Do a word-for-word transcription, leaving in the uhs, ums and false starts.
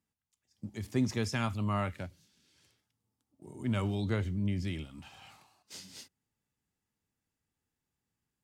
if things go south in America, you know, we'll go to New Zealand.